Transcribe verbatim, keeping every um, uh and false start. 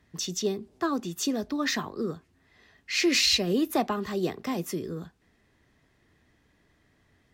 期间到底积了多少恶？是谁在帮他掩盖罪恶？